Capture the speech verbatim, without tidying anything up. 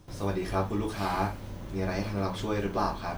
สวัสดีครับคุณลูกค้ามีอะไรให้ทางเราช่วยหรือเปล่าครับ